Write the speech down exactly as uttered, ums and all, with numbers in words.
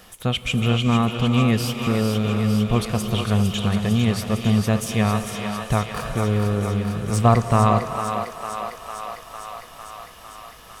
Straż Przybrzeżna to nie jest e, Polska Straż Graniczna i to nie jest organizacja tak e, zwarta